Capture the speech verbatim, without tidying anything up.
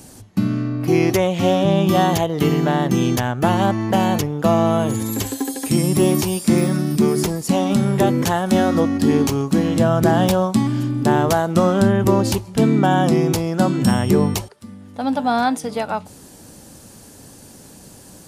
그대 해야 할 일만이 남았다는 걸. 그대 지금 무슨 생각하며 노트북을 여나요? 나와 놀고 싶은 마음은 없나요? Teman-teman, sejak aku